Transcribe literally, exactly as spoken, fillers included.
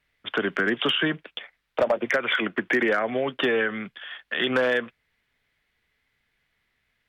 δεύτερη περίπτωση. Πραγματικά τα συλληπιτήριά μου και είναι